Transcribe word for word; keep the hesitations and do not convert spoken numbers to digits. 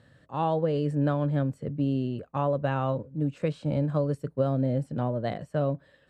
always known him to be all about nutrition, holistic wellness, and all of that. So